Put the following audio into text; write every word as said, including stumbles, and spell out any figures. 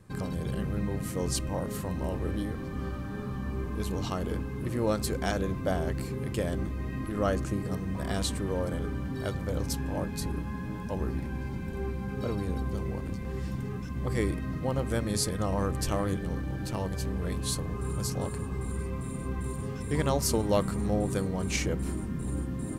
click on it and remove feldspar from overview. This will hide it. If you want to add it back again, you right click on the asteroid and add feldspar to overview. But we don't want it. Okay, one of them is in our target targeting range, so let's lock it. You can also lock more than one ship.